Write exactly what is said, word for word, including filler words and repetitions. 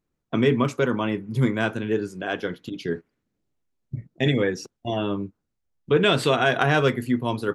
I made much better money doing that than I did as an adjunct teacher. Anyways, um, but no, so I, I have like a few poems that are